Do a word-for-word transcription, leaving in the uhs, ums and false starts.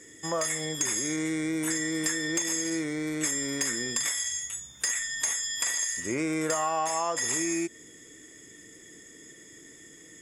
मनिधि धीराधीर